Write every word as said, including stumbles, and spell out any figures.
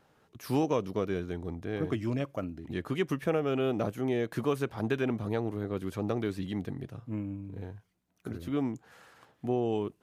주어가 누가 돼야 되는 건데. 그러니까 윤핵관들이. 예, 그게 불편하면은 나중에 그것에 반대되는 방향으로 해가지고 전당대회에서 이기면 됩니다. 음. 예. 근데 지금 뭐